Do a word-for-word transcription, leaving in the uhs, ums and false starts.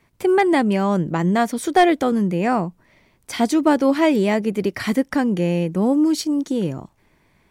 틈만 나면 만나서 수다를 떠는데요. 자주 봐도 할 이야기들이 가득한 게 너무 신기해요.